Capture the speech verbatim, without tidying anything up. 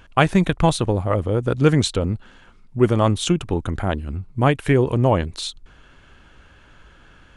I think it possible, however, that Livingstone, with an unsuitable companion, might feel annoyance.